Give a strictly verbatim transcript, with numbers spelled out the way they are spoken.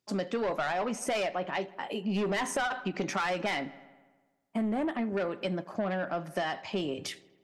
ultimate do-over. I always say it like, I, I you mess up, you can try again. And then I wrote in the corner of that page,